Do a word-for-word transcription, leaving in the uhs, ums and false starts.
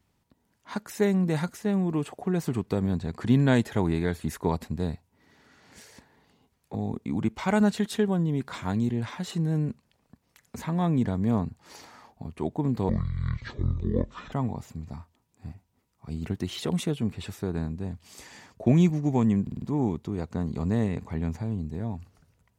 학생 대 학생으로 초콜릿을 줬다면 제가 그린라이트라고 얘기할 수 있을 것 같은데 어, 우리 팔일칠칠 번님이 강의를 하시는 상황이라면 어, 조금 더 필요한 것 같습니다. 네. 아, 이럴 때 희정 씨가 좀 계셨어야 되는데 공이구구 번님도 또 약간 연애 관련 사연인데요.